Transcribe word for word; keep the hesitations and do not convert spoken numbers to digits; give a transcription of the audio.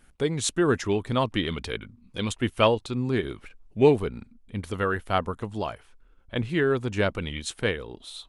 Things spiritual cannot be imitated. They must be felt and lived, woven into the very fabric of life. And here the Japanese fails.